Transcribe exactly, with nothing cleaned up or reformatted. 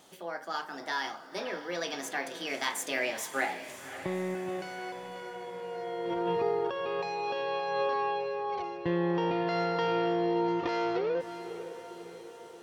Four o'clock on the dial. Then you're really gonna start to hear that stereo spread.